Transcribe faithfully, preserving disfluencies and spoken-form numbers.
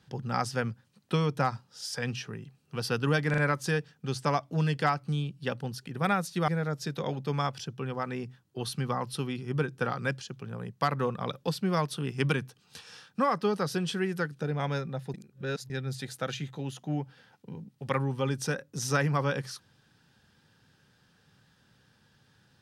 pod názvem Toyota Century. Ve své druhé generaci dostala unikátní japonský dvanáctiválcový generaci. To auto má přeplňovaný osmiválcový hybrid, teda nepřeplňovaný, pardon, ale osmiválcový hybrid. No a Toyota Century, tak tady máme na fotce jeden z těch starších kousků, opravdu velice zajímavé exkluzivní.